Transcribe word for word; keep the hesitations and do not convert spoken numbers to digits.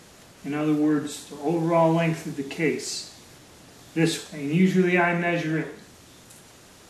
In other words, the overall length of the case. This way. And usually I measure it